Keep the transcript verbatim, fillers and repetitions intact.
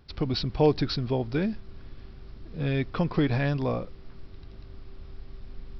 There's probably some politics involved there. Uh, concrete handler.